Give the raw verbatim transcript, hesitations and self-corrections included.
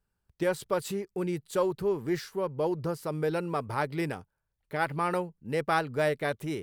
त्यसपछि उनी चौथो विश्व बौद्ध सम्मेलनमा भाग लिन काठमाडौँ, नेपाल गएका थिए।